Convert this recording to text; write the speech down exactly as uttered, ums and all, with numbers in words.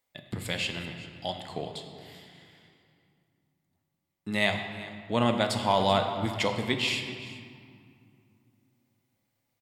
profession and on court. Now, what I'm about to highlight with Djokovic,